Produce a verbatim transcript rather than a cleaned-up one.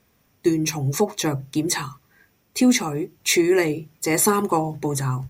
斷重複着檢查、挑取、處理這三個步驟